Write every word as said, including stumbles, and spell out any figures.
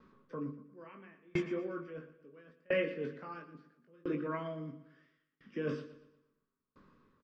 from where I'm at, East Georgia to West Texas, cotton's completely grown, just